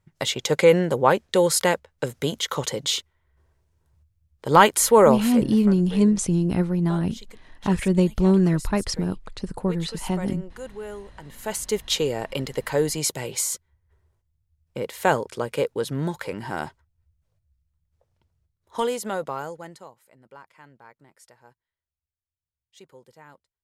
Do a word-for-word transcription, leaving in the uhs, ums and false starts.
as she took in the white doorstep of Beech Cottage. The lights were off. We had evening hymn singing every night after they'd blown their pipe smoke to the quarters of heaven. Spreading goodwill and festive cheer into the cosy space. It felt like it was mocking her. Holly's mobile went off in the black handbag next to her. She pulled it out.